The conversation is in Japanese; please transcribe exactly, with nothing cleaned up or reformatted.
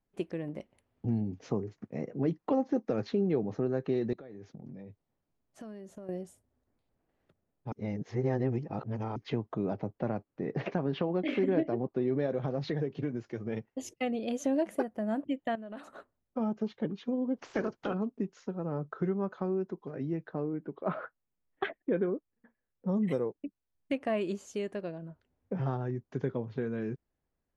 てくるんで。うん、そうですね。まあ、一個建てだったら賃料もそれだけでかいですもんね。そうです、そうです。あえー、ゼリアでもいいな、なんかいちおく当たったらって、多分小学生ぐらいだったらもっと夢ある話ができるんですけどね。確かに、え、小学生だったらなんて言ったんだろう。ああ、確かに小学生だったらなんて言ってたかな。車買うとか、家買うとか。いや、でも、なんだろ世界一周とかかな。う。ああ、言ってたかもしれないです。